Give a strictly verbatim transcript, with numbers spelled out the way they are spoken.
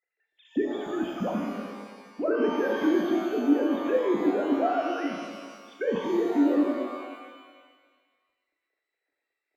Sixers Summer. One of the characteristics of the unstable is ungodly, especially if you are